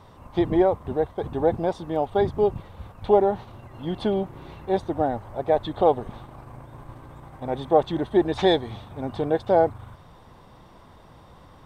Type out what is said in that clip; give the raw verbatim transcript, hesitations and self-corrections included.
hit me up, direct, direct message me on Facebook, Twitter, YouTube, Instagram. I got you covered. And I just brought you to Fitness Heavy. And until next time,